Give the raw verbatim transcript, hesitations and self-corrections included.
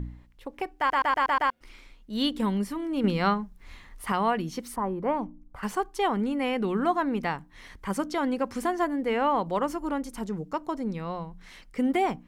좋겠다. 이경숙님이요. 사월 이십사일에 다섯째 언니네 놀러 갑니다. 다섯째 언니가 부산 사는데요. 멀어서 그런지 자주 못 갔거든요. 근데